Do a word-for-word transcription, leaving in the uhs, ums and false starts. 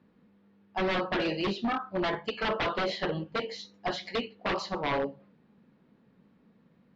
En el periodisme, un article pot ésser un text escrit qualsevol.